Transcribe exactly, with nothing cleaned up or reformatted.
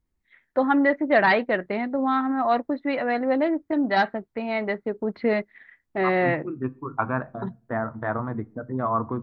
तो हम जैसे चढ़ाई करते हैं तो वहाँ हमें और कुछ भी अवेलेबल है जिससे हम जा सकते हैं, जैसे कुछ आ, हाँ बिल्कुल बिल्कुल, अगर अ, पैर, पैरों में दिक्कत है या और कोई